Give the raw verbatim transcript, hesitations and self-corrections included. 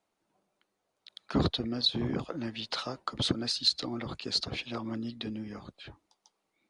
Kurt Masur l'invitera comme son assistant à l'Orchestre philharmonique de New York.